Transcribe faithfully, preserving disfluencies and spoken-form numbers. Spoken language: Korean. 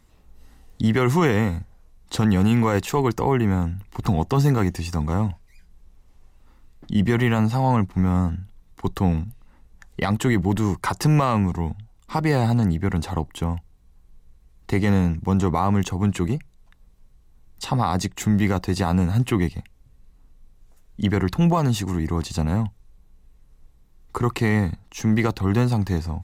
이별 후에 전 연인과의 추억을 떠올리면 보통 어떤 생각이 드시던가요? 이별이라는 상황을 보면 보통 양쪽이 모두 같은 마음으로 합의해야 하는 이별은 잘 없죠. 대개는 먼저 마음을 접은 쪽이 차마 아직 준비가 되지 않은 한쪽에게 이별을 통보하는 식으로 이루어지잖아요. 그렇게 준비가 덜 된 상태에서